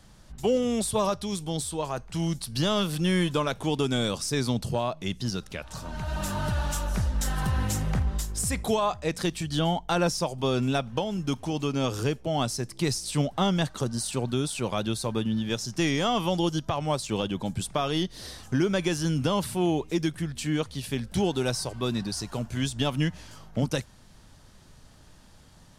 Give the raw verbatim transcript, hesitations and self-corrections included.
Bonsoir à tous, bonsoir à toutes, bienvenue dans la Cour d'honneur, saison trois, épisode quatre. C'est quoi être étudiant à la Sorbonne? La bande de Cour d'honneur répond à cette question un mercredi sur deux sur Radio Sorbonne Université et un vendredi par mois sur Radio Campus Paris, le magazine d'info et de culture qui fait le tour de la Sorbonne et de ses campus. Bienvenue, on t'accueille.